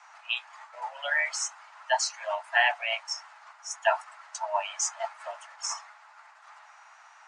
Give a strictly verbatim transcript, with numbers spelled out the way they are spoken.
paint rollers, industrial fabrics, stuffed toys, and filters.